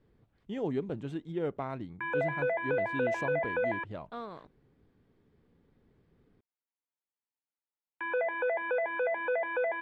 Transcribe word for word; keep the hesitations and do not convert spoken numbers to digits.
因为我原本就是一二八零，就是它原本是双北月票。嗯。